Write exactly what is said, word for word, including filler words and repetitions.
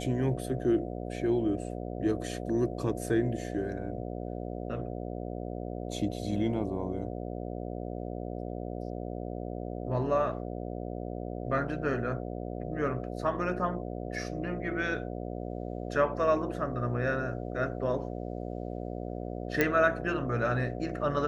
için yoksa kö- şey oluyorsun. Yakışıklılık katsayın düşüyor yani. Tabii. Çekiciliğin azalıyor. Valla bence de öyle. Bilmiyorum. Sen böyle tam düşündüğüm gibi cevaplar aldım senden ama yani gayet doğal. Şey merak ediyordum böyle hani ilk anılarını